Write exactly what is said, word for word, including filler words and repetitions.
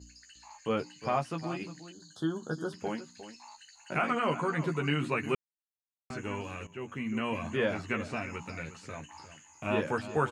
but possibly two at this point. I, I don't know. According to the news, like ago, uh, Joakim Noah yeah. is going to sign with the Knicks. So uh, yeah. for sports.